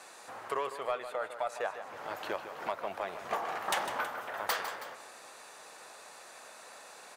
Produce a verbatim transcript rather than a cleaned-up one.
Trouxe o Vale Sorte passear. Aqui, ó, uma campainha.